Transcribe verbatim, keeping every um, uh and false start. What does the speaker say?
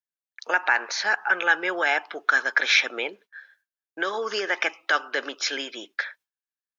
La pansa, en la meua època de creixement, no gaudia d'aquest toc de mig líric.